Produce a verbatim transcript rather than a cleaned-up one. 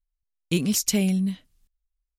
Engelsktalende